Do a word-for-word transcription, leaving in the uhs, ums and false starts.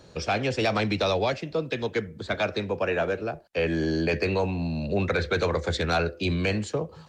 Los años, ella me ha invitado a Washington, tengo que sacar tiempo para ir a verla. El, le tengo un respeto profesional inmenso